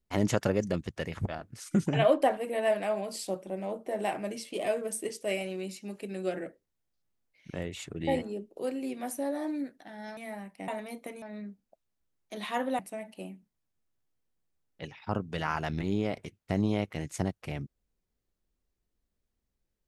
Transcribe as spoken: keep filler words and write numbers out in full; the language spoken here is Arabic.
يعني انت شاطره جدا في التاريخ فعلا. انا قلت على فكره لا، من اول ما قلت شاطره انا قلت لا ماليش فيه قوي، بس قشطه يعني، ماشي ممكن نجرب. ماشي قولي لي. طيب قولي مثلا آه، هي كانت العالميه التانية، الحرب اللي سنه كام؟ الحرب العالميه الثانيه كانت سنه كام؟